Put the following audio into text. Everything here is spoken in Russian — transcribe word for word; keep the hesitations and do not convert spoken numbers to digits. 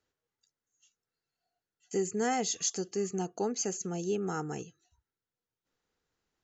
ты знаешь что ты знакомься с моей мамой